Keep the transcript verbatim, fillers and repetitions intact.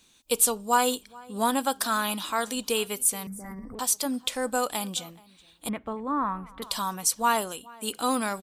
It's a white, one-of-a-kind Harley-Davidson custom turbo engine, and it belongs to Thomas Wiley, the owner of